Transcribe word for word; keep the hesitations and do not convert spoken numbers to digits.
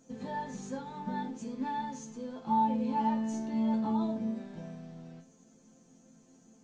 The song emptiness till all you had to spill over.